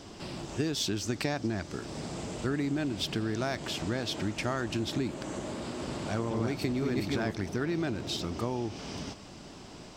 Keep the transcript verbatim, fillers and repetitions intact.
This is the Catnapper. thirty minutes to relax, rest, recharge, and sleep. I will awaken you in exactly thirty minutes, so go